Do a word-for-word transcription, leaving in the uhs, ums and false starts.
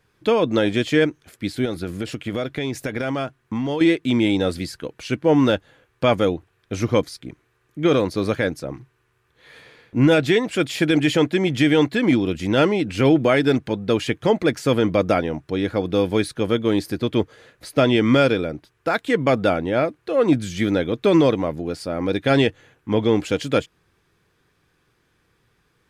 To odnajdziecie wpisując w wyszukiwarkę Instagrama moje imię i nazwisko. Przypomnę, Paweł Żuchowski. Gorąco zachęcam. Na dzień przed siedemdziesiątymi dziewiątymi urodzinami Joe Biden poddał się kompleksowym badaniom. Pojechał do Wojskowego Instytutu w stanie Maryland. Takie badania to nic dziwnego, to norma w U S A. Amerykanie mogą przeczytać